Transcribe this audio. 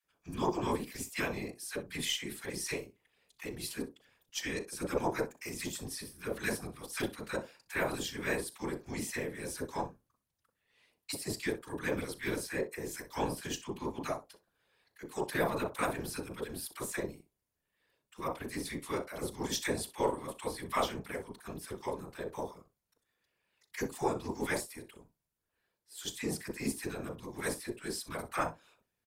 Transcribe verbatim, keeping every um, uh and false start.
Много нови християни са бивши фарисеи. Те мислят, че за да могат езичниците да влезнат в църквата, трябва да живеят според Моисеевия закон. Истинският проблем, разбира се, е закон срещу благодат. Какво трябва да правим, за да бъдем спасени? Това предизвиква разгорещен спор в този важен преход към църковната епоха. Какво е благовестието? Същинската истина на благовестието е смъртта,